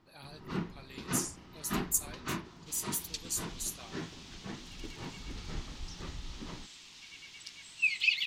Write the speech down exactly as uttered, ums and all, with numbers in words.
erhaltenen Palais aus der Zeit des Historismus dar.